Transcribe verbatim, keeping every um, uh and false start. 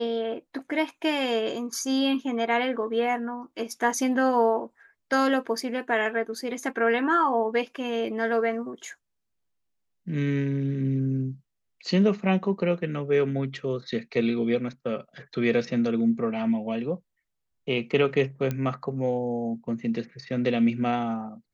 Eh, ¿tú crees que en sí, en general, el gobierno está haciendo todo lo posible para reducir este problema o ves que no lo ven mucho? Mm, siendo franco, creo que no veo mucho si es que el gobierno está- estuviera haciendo algún programa o algo. Eh, creo que esto es más como concientización de la misma